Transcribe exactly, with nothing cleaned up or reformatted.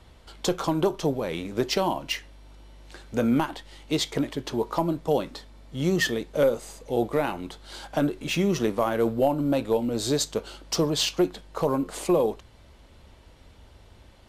to conduct away the charge. The mat is connected to a common point, usually earth or ground, and is usually via a one mega ohm resistor to restrict current flow.